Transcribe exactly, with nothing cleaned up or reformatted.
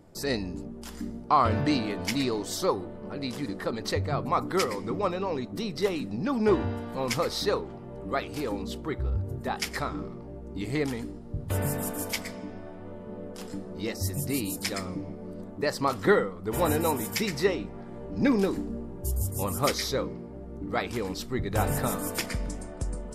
and R and B and neo soul. I need you to come and check out my girl, the one and only D J Nunu, on her show right here on Spreaker dot com. You hear me? Yes, indeed. Um, that's my girl, the one and only D J Nunu, on her show right here on Spreaker dot com.